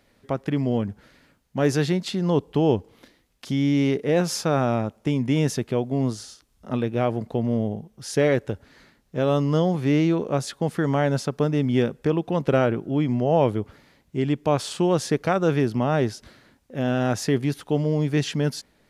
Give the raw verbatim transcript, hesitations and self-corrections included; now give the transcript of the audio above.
patrimônio. Mas a gente notou que essa tendência que alguns alegavam como certa, ela não veio a se confirmar nessa pandemia. Pelo contrário, o imóvel ele passou a ser cada vez mais a ser visto como um investimento.